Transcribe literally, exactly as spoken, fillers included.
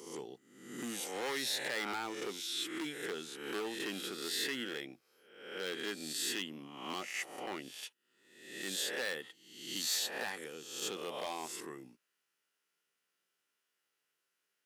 whose voice came out of speakers built into the ceiling. There didn't seem much point. Instead, he staggered to the bathroom.